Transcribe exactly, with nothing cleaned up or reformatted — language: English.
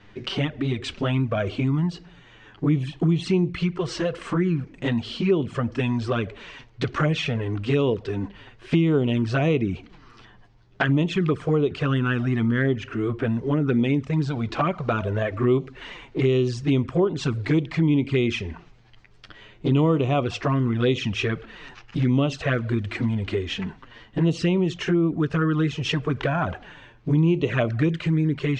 It can't be explained by humans. We've we've seen people set free and healed from things like depression and guilt and fear and anxiety. I mentioned before that Kelly and I lead a marriage group, and one of the main things that we talk about in that group is the importance of good communication. In order to have a strong relationship, you must have good communication. And the same is true with our relationship with God. We need to have good communication